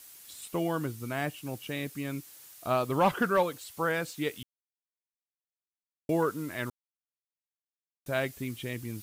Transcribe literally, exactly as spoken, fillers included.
Storm is the national champion. Uh, the Rock and Roll Express, yet Orton and tag team champions